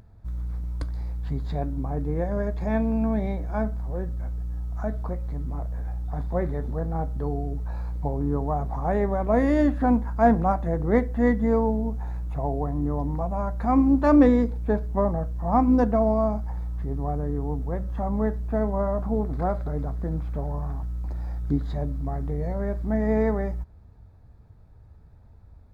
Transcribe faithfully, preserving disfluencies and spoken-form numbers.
She said, "My dear Ed Henry, I I quit him. I afraid it will not do. For you have high relation, I'm not as rich as you. So when your mother come to me, just run her from the door. She'd rather you would with some richer world who's worth laid up in store." He said, "My dearest Mary,